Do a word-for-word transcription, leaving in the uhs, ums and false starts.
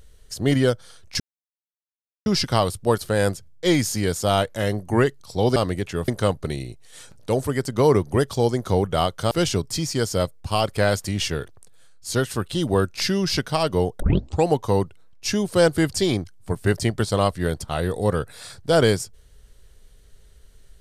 Media, True Chicago Sports Fans, A C S I, and Grit Clothing and get your company. Don't forget to go to grit clothing co dot com, official T C S F podcast t-shirt. Search for keyword True Chicago, promo code True Fan fifteen for fifteen percent off your entire order. That is